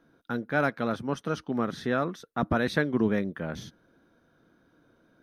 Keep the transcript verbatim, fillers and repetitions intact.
Encara que les mostres comercials apareixen groguenques.